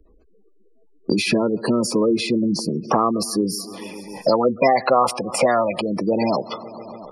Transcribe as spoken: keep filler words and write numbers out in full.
They shouted consolations and promises and went back off to the town again to get help.